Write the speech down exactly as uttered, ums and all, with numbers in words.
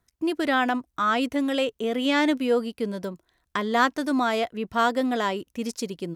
അഗ്നിപുരാണം ആയുധങ്ങളെ എറിയാനുപയോഗിക്കുന്നതും അല്ലാത്തതുമായ വിഭാഗങ്ങളായി തിരിച്ചിരിക്കുന്നു.